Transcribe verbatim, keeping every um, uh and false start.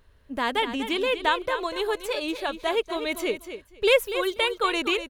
দাদা, ডিজেলের দামটা মনে হচ্ছে এই সপ্তাহে কমেছে। প্লিজ ফুল ট্যাঙ্ক করে দিন।